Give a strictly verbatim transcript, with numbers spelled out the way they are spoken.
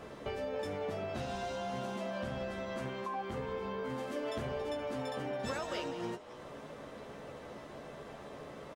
Rowing.